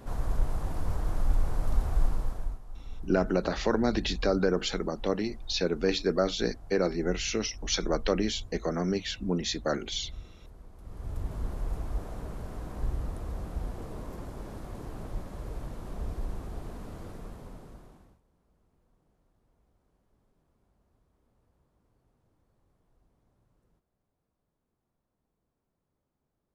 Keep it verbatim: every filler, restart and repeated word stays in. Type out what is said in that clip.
La plataforma digital de l'Observatori serveix de base per a diversos observatoris econòmics municipals.